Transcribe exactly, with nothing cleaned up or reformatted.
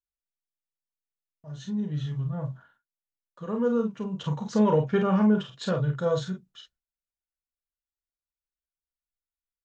아 신입이시구나. 그러면은 좀 적극성을 어필을 하면 좋지 않을까 싶